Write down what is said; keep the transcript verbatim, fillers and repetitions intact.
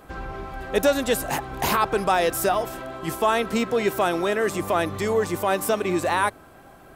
It doesn't just ha happen by itself. You find people, you find winners, you find doers, you find somebody who's active.